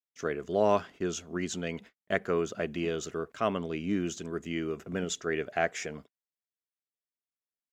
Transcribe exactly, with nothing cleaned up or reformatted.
administrative law. His reasoning echoes ideas that are commonly used in review of administrative action.